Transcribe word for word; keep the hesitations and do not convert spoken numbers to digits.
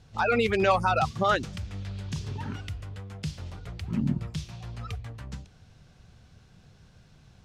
I don't even know how to hunt.